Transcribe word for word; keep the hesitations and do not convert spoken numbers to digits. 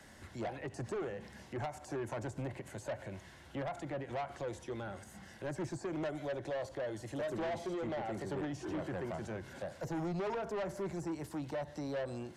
Yeah. And to do it, you have to, if I just nick it for a second, you have to get it that close to your mouth. And as we shall see in a moment where the glass goes, if you let glass in your mouth, it's a really stupid thing to do. Yeah. So we know we're at the right frequency if we get the um,